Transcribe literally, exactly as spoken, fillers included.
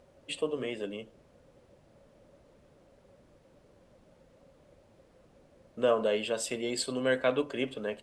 todo mês ali. Não, daí já seria isso no mercado cripto, né?